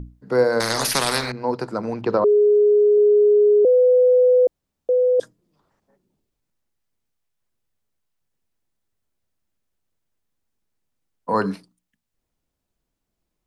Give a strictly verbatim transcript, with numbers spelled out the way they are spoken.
بعصر عليها نقطة ليمون كده. قول.